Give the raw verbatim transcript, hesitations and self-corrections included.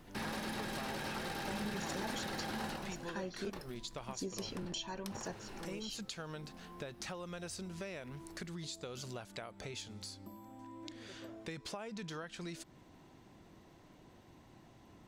couldn't reach the hospital. Ames determined that a telemedicine van could reach those left out patients. They applied to Direct Relief